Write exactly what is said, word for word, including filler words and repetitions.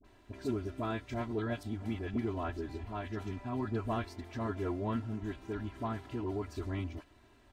Xo is a five-traveler S U V that utilizes a hydrogen-powered device to charge a one hundred thirty-five kilowatt arrangement.